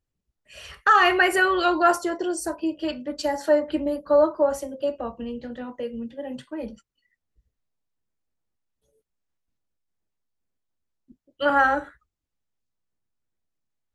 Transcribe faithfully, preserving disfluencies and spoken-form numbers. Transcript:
Ai, mas eu, eu gosto de outros, só que, que B T S foi o que me colocou assim no K-pop, né? Então tem um apego muito grande com eles. Aham.